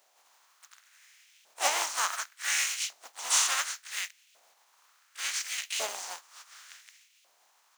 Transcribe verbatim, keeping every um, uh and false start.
Эльза.